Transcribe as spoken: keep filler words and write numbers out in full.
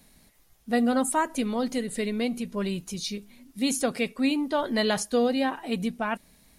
Vengono fatti molti riferimenti politici, visto che Quinto nella storia è di parte